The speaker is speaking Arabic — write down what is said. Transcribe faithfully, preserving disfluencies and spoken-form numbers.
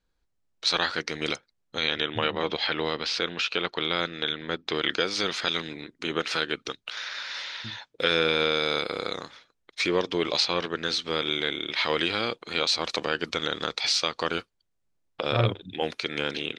بصراحة كانت جميلة. يعني المية مم. برضه حلوة، بس هي المشكلة كلها إن المد والجزر فعلا بيبان فيها جدا. آه، في برضه الآثار بالنسبة اللي حواليها، هي آثار طبيعية جدا لأنها تحسها قرية. آه، ايوه. ممكن يعني